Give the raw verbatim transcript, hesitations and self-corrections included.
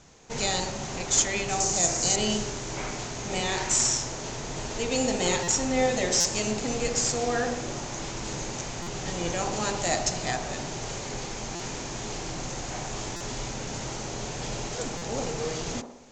Again, make sure you don't have any mats. Leaving the mats in there, their skin can get sore, and you don't want that to happen.